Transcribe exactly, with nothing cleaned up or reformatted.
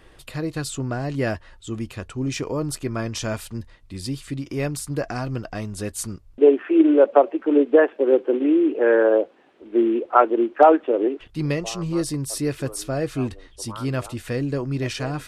Die Caritas Somalia sowie katholische Ordensgemeinschaften, die sich für die Ärmsten der Armen einsetzen. They feel particularly desperately, uh Die Menschen hier sind sehr verzweifelt. Sie gehen auf die Felder, um ihre Schafe